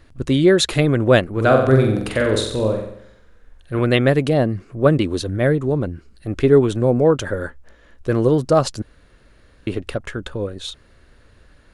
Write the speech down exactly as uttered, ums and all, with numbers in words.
But the years came and went without bringing the careless boy. And when they met again, Wendy was a married woman, and Peter was no more to her than a little dust. He had kept her toys.